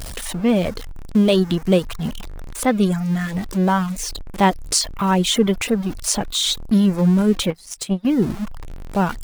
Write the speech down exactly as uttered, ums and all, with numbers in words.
"Forbid, Lady Blakeney," said the young man at last, "that I should attribute such evil motives to you, but